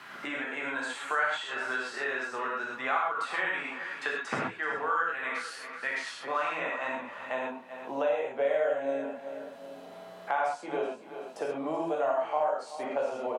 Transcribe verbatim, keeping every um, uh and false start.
even, even as fresh as this is, Lord, the, the opportunity to take your word and ex, explain it and, and lay it bare and then ask you to, to move in our hearts because of what